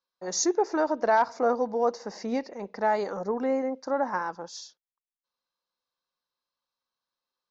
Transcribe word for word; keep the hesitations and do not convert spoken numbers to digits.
In superflugge draachfleugelboat ferfiert en krije in rûnleading troch de havens.